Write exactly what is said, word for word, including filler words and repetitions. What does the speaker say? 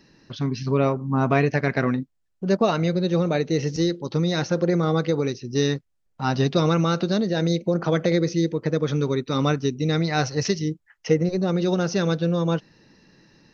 সঙ্গে বিশেষ করে মা বাইরে থাকার কারণে। তো দেখো আমিও কিন্তু যখন বাড়িতে এসেছি প্রথমেই আসার পরে মা আমাকে বলেছে যে আহ, যেহেতু আমার মা তো জানে যে আমি কোন খাবারটাকে বেশি প- খেতে পছন্দ করি, তো আমার যেদিন আমি আস- এসেছি সেই দিন কিন্তু আমি যখন আসি আমার জন্য আমার